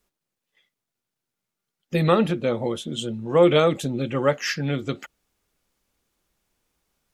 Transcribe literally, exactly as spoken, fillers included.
They mounted their horses and rode out in the direction of the